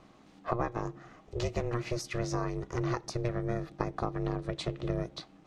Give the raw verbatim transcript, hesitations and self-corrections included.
However, Geoghegan refused to resign and had to be removed by Governor Richard Luyt.